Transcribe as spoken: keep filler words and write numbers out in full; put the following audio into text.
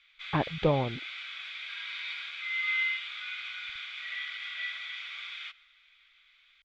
at dawn.